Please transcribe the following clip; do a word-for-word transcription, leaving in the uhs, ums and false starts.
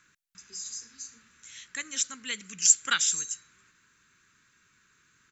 конечно блядь будешь спрашивать